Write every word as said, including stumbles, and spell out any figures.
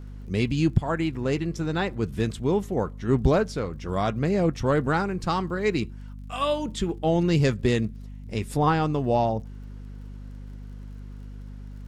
Maybe you partied late into the night with Vince Wilfork, Drew Bledsoe, Gerard Mayo, Troy Brown, and Tom Brady. Oh, to only have been a fly on the wall